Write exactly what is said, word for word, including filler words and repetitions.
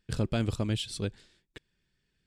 אלפיים וחמש עשרה.